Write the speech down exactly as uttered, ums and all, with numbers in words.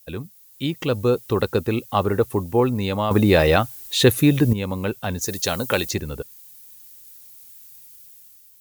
ഈ ക്ലബ്ബ് തുടക്കത്തിൽ അവരുടെ ഫുട്ബോൾ നിയമാവലിയായ ഷെഫീൽഡ് നിയമങ്ങൾ അനുസരിച്ചാണ് കളിച്ചിരുന്നത്.